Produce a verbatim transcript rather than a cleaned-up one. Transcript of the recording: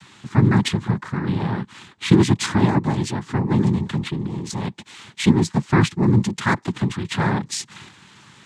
for much of her career. She was a trailblazer for women in country music. She was the first woman to top the country charts.